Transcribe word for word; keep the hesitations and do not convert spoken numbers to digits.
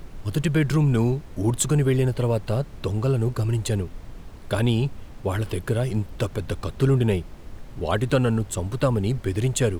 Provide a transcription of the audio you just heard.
మొదటి బెడ్రూమ్ను ఊడ్చుకుని వెళ్ళిన తర్వాత దొంగలను గమనించాను, కానీ వాళ్ళ దగ్గర ఇంత పెద్ద కత్తులుండినాయి. వాటితో నన్ను చంపుతామని బెదిరించారు.